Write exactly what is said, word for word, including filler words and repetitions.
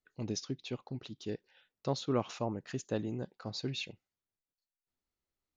ont des structures compliquées tant sous leur forme cristalline qu'en solution.